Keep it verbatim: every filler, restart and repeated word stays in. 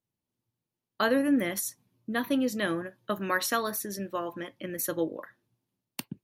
Other than this, nothing is known of Marcellus's involvement in the Civil War.